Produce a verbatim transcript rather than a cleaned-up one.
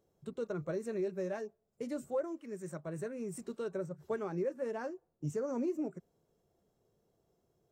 Instituto de Transparencia a nivel federal. Ellos fueron quienes desaparecieron el Instituto de Transparencia. Bueno, a nivel federal hicieron lo mismo que